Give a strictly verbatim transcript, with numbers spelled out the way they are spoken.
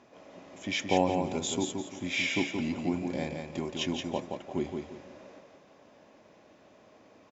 Fishball noodle soup, fish soup bee hoon, and Teochew huat kueh.